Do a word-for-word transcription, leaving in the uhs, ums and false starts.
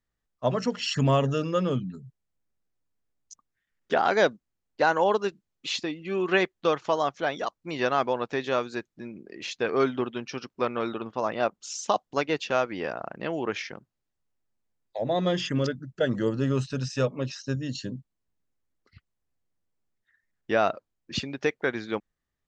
Ama çok şımardığından öldü. Ya aga, yani orada işte you raped her falan filan yapmayacaksın abi, ona tecavüz ettin, işte öldürdün, çocuklarını öldürdün falan, ya sapla geç abi, ya ne uğraşıyorsun? Tamamen şımarıklıktan gövde gösterisi yapmak istediği için Ya şimdi tekrar izliyorum.